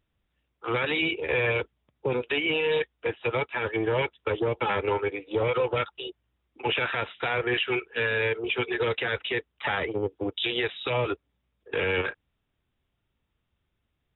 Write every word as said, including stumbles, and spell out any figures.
ولی عمده به اصطلاح تغییرات و یا برنامه‌ریزی‌ها رو وقتی مشخص‌تر بهشون میشد نگاه کرد که تعیین بودجه سال